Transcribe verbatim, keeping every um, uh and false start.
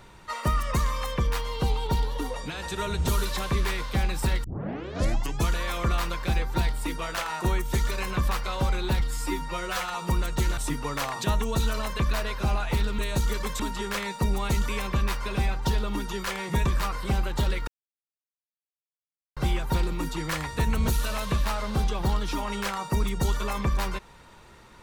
natural जोड़ी छाती देख कहने सेक्स बड़े उड़ांदा करे फ्लेक्सी बड़ा कोई फिक्र ना फाका और रिलैक्सी बड़ा मुंडा जेना सी बड़ा जादू अल्लना ते करे काला इल्म दे अगे पिछों जिवें कुआं इंडियां दा निकले आ चिलम जिवें मेरे खाकियां दा चले दिया फिल्म जिवें तीन मित्तरां दे फार्म जो होण शौनियां पूरी बोतलां मकाउंदे